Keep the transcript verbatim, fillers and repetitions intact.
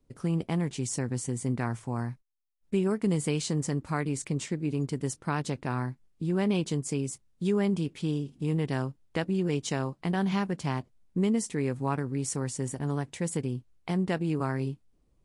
clean energy services in Darfur. The organizations and parties contributing to this project are U N agencies, U N D P, UNIDO, W H O, and UNHABITAT, Ministry of Water Resources and Electricity, M W R E.